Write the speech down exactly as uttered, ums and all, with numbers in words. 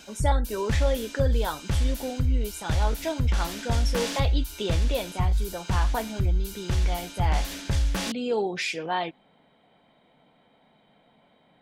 像比如说一个两居公寓想要正常装修带一点点家具的话，换成人民币应该在六十万。